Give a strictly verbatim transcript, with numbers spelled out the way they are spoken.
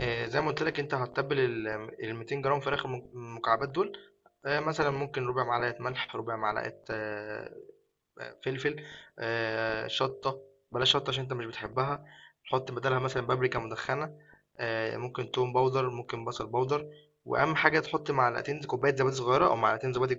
آه، زي ما قلت لك انت هتتبل ال ال ميتين جرام فراخ الم- المكعبات دول. آه، مثلا ممكن ربع معلقه ملح، ربع معلقه آه، فلفل، آه، شطه. بلاش شطه عشان انت مش بتحبها، حط بدلها مثلا بابريكا مدخنه. آه، ممكن توم باودر، ممكن بصل باودر. واهم حاجه تحط معلقتين كوبايه زبادي صغيره او معلقتين زبادي